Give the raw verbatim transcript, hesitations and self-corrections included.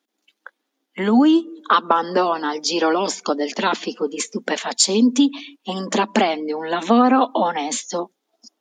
Lui abbandona il giro losco del traffico di stupefacenti e intraprende un lavoro onesto.